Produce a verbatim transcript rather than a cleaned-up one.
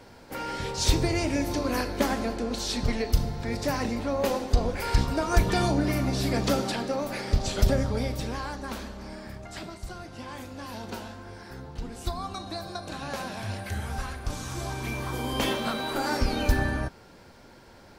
십일 일을 돌아다녀도 십일 일 그 자리로 널 떠올리는 시간조차도 줄어들고 있질 않아. 잡았어야 했나봐. 보내서 넌 됐나봐.